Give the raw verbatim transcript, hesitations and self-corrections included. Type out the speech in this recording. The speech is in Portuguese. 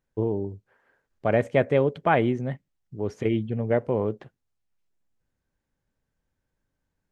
Pô, parece que é até outro país, né? Você ir de um lugar para outro.